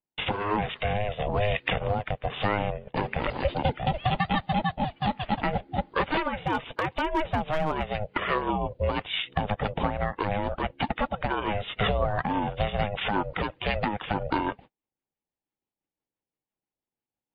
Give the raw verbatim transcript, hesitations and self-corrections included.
Five days a week to look at the sun. I find myself, I find myself realizing how much of a complainer I am. Like a couple guys who are uh, visiting from, came back from uh,